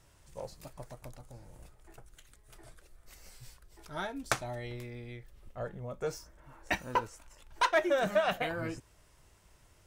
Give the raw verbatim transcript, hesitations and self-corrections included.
Taco, taco, taco. I'm sorry. Art, you want this? I just... I don't care.